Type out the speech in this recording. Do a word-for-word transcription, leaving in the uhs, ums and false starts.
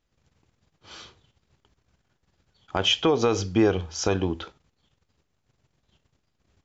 а что за сбер салют